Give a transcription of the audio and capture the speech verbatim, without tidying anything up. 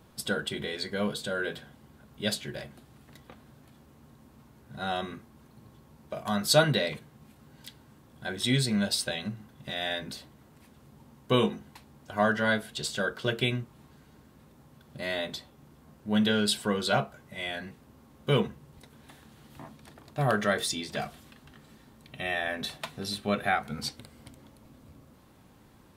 start two days ago. It started yesterday. Um, but on Sunday, I was using this thing, and boom, the hard drive just started clicking, and Windows froze up, and boom, the hard drive seized up. And this is what happens.